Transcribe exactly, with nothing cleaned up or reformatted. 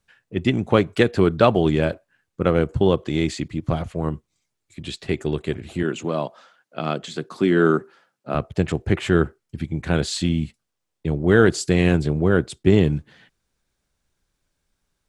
It didn't quite get to a double yet, but if I pull up the A C P platform, you can just take a look at it here as well. Uh, just a clear uh, potential picture. If you can kind of see, you know, where it stands and where it's been.